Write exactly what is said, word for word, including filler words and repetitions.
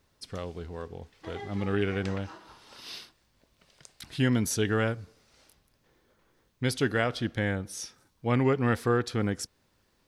It's probably horrible, but I'm going to read it anyway. Human cigarette. Mister Grouchy Pants. One wouldn't refer to an ex-